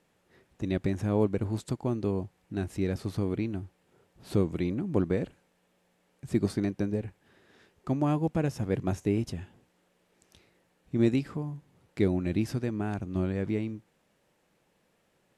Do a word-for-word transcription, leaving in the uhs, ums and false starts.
Tenía pensado volver justo cuando naciera su sobrino. ¿Sobrino? ¿Volver? Sigo sin entender. ¿Cómo hago para saber más de ella? Y me dijo que un erizo de mar no le había